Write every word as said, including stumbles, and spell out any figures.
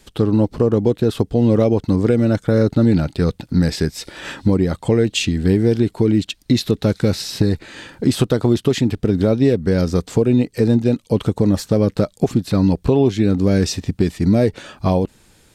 Вторно проработија со полно работно време на крајот на минатиот месец. Морија Колеջ и Вејверли Колеջ исто така се исто така во источните предградија беа затворени еден ден откако наставата официјално продолжи на дваесет и пети мај, а од